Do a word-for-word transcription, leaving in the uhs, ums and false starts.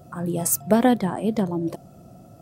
alias Baradae dalam